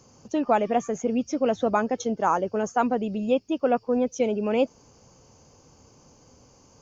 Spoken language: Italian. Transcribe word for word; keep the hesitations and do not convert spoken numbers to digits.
il quale presta il servizio con la sua banca centrale, con la stampa dei biglietti e con la coniazione di monete